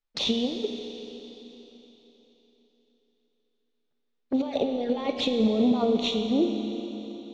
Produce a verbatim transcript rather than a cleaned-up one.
chín. Vậy mười ba trừ bốn bằng chín.